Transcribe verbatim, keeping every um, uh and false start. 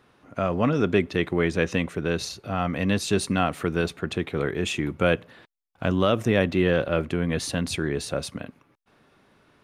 Uh, one of the big takeaways, I think, for this, um, and it's just not for this particular issue, but I love the idea of doing a sensory assessment.